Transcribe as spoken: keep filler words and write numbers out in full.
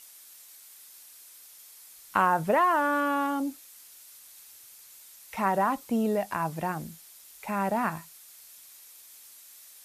Avram. קראתי לאברהם. קרא.